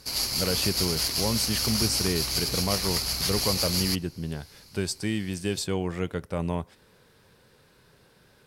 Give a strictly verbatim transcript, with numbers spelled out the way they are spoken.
рассчитываешь, он слишком быстрее, приторможу, вдруг он там не видит меня. То есть ты везде все уже как-то оно